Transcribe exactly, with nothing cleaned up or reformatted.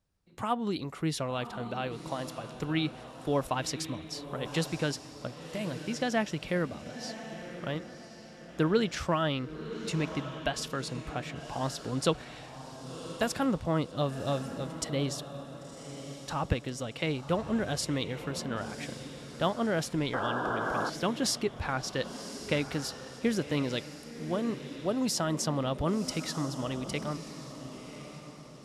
probably increase our lifetime value with clients by three, four, five, six months, right? Just because, like, dang, like these guys actually care about us, right? They're really trying to make the best first impression possible. And so that's kind of the point of, of, of today's topic is like, hey, don't underestimate your first interaction. Don't underestimate your onboarding process. Don't just skip past it, okay? Because here's the thing is like, when when we sign someone up, when we take someone's money, we take on